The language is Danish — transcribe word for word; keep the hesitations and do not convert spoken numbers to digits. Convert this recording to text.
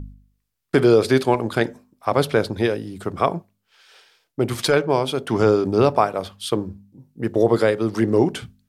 bevæget os lidt rundt omkring arbejdspladsen her i København. Men du fortalte mig også, at du havde medarbejdere, som vi bruger begrebet remote,